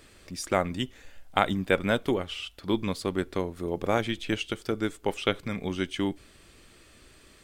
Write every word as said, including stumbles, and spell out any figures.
Islandii, a internetu aż trudno sobie to wyobrazić jeszcze wtedy w powszechnym użyciu.